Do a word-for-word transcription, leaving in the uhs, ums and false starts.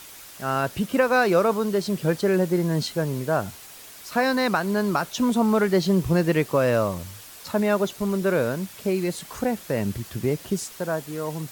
아, 비키라가 여러분 대신 결제를 해드리는 시간입니다. 사연에 맞는 맞춤 선물을 대신 보내드릴 거예요. 참여하고 싶은 분들은 케이비에스 쿨 에프엠 비투비의 키스 더 라디오 홈